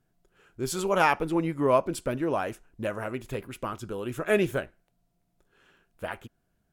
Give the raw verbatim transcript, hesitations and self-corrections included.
This is what happens when you grow up and spend your life never having to take responsibility for anything. In fact,